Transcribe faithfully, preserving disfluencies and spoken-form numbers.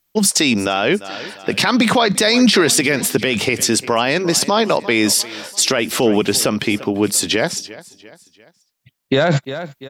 Wolves team, though, that can be quite dangerous against the big hitters, Brian. This might not be as straightforward as some people would suggest. Yeah, yeah, yeah.